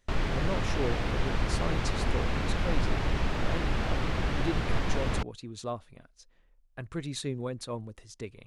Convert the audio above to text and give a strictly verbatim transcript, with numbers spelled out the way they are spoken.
I'm not sure whether the scientists thought he was crazy, but anyhow, he didn't catch on to what he was laughing at, and pretty soon went on with his digging.